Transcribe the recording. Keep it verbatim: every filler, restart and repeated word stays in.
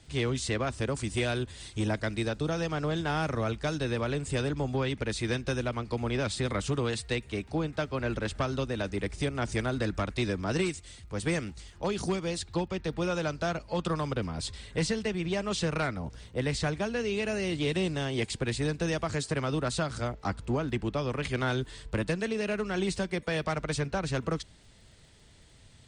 que hoy se va a hacer oficial, y la candidatura de Manuel Naharro, alcalde de Valencia del Monbuey, presidente de la Mancomunidad Sierra Suroeste, que cuenta con el respaldo de la Dirección Nacional del partido en Madrid. Pues bien, hoy jueves COPE te puede adelantar otro nombre más. Es el de Viviano Serrano, el exalcalde de Higuera de Llerena y expresidente de APAG Extremadura Saja, actual diputado regional, pretende liderar una lista que para presentarse al próximo